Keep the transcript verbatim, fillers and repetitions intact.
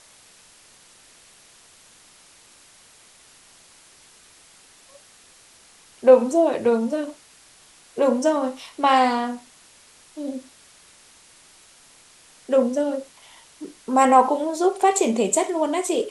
Đúng rồi, đúng rồi, đúng rồi. Mà ừ, đúng rồi. Mà nó cũng giúp phát triển thể chất luôn á chị.